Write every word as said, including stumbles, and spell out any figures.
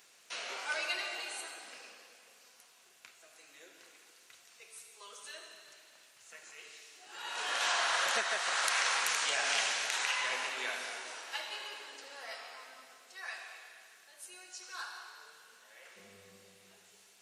Are we gonna play something? Something new? Explosive? Sexy? yeah. Yeah, I think we are. I think we can do it. Jared, let's see what you got.